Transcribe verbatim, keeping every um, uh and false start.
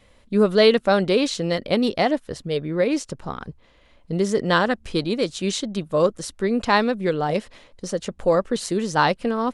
You have laid a foundation that any edifice may be raised upon. And is it not a pity that you should devote the springtime of your life to such a poor pursuit as I can offer?